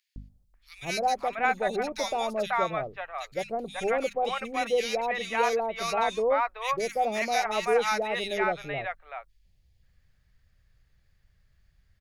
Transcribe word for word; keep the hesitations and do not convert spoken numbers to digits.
हमरा तखन बहुत तामस चढ़ल जखन फोन पर तीन बेर याद दियौलाक बादो बेकर हमर आदेश याद नहि रखलक।